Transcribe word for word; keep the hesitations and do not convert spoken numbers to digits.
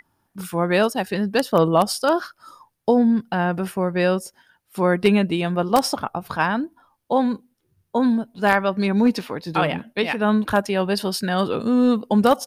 bijvoorbeeld, hij vindt het best wel lastig om uh, bijvoorbeeld voor dingen die hem wat lastiger afgaan, om, om daar wat meer moeite voor te doen. Oh ja, Weet ja. je, dan gaat hij al best wel snel zo, uh, omdat